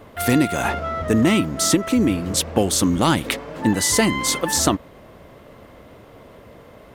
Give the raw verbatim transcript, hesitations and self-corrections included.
Vinegar. The name simply means balsam-like, in the sense of some